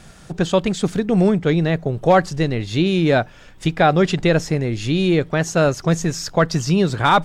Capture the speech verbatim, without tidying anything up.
O pessoal tem sofrido muito aí, né, com cortes de energia, fica a noite inteira sem energia, com, essas, com esses cortezinhos rápidos.